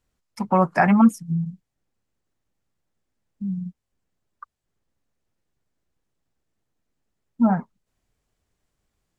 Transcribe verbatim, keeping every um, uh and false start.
ところってありますよね。うん。はい。